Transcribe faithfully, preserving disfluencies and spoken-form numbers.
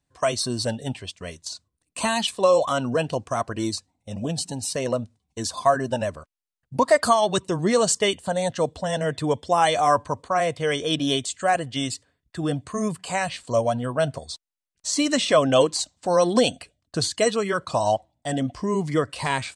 prices and interest rates. Cash flow on rental properties in Winston-Salem is harder than ever. Book a call with the Real Estate Financial Planner to apply our proprietary eighty-eight strategies to improve cash flow on your rentals. See the show notes for a link to schedule your call and improve your cash